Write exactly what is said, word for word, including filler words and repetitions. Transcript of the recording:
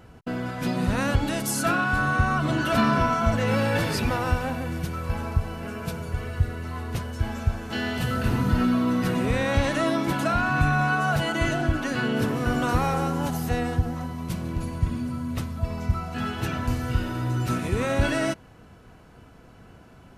And it's all and all is mine. It imploded into nothing. It